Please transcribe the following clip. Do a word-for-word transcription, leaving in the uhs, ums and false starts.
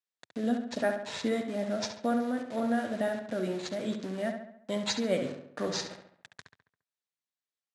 Los Traps siberianos forman una gran provincia ígnea en Siberia, Rusia.